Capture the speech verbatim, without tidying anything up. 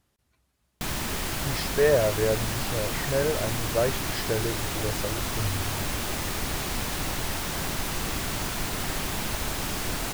Die Späher werden sicher schnell eine seichte Stelle im Gewässer gefunden haben.